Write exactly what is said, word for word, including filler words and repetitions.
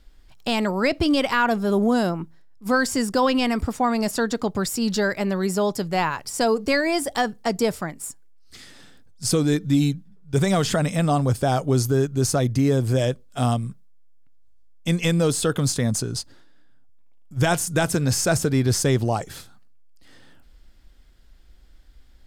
and ripping it out of the womb versus going in and performing a surgical procedure and the result of that. So there is a, a difference. So the, the, the thing I was trying to end on with that was the, this idea that, um, in, in those circumstances, that's, that's a necessity to save life.